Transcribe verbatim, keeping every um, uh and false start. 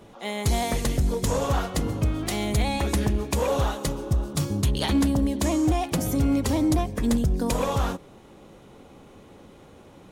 Eh eh eh yani unipende usinipende niko